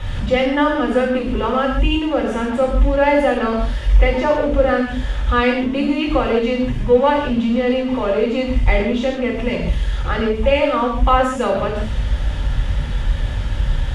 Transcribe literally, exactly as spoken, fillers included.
जेन्ना म्हजो डिप्लोमा तीन वर्सांचो पुराय जालो त्याच्या उपरांत हांवें डिग्री कॉलेजींत गोवा इंजिनियरींग कॉलेजींत एडमिशन घेतलें आनी तें हांव पास जावपाचें